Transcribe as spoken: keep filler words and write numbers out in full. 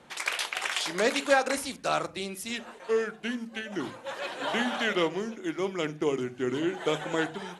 Și medicul e agresiv, dar dinții... Dinții nu. Dinții rămân, îi luăm la întoarcere, dacă mai sunt